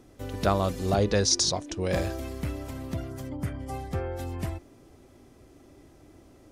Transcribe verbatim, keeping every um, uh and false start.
to download the latest software.